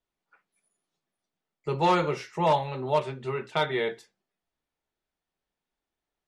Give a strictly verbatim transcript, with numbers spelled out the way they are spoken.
The boy was strong and wanted to retaliate.